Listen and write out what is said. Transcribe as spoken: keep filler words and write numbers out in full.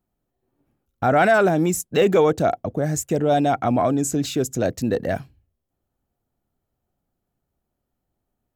A ranar Alhamis ɗaya ga wata akwai hasken rana a ma'aunin Celsius talatin da ɗaya.